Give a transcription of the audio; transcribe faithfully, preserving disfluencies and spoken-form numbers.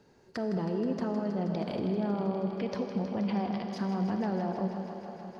Câu đấy thôi là để uh, kết thúc mối quan hệ, xong rồi bắt đầu là ô